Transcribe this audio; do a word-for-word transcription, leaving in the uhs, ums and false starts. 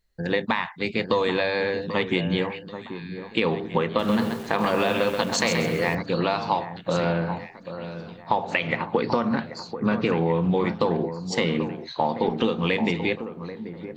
lên bảng vì cái tôi là nói chuyện nhiều, kiểu cuối tuần á, xong rồi là lớp vẫn sẽ à, kiểu là họp ờ, họp đánh giá cuối tuần á, mà kiểu mỗi tổ sẽ có tổ trưởng lên để viết